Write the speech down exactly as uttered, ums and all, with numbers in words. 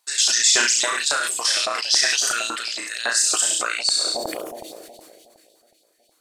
les associacions membres a reforçar les relacions entre els lideratges del seu país.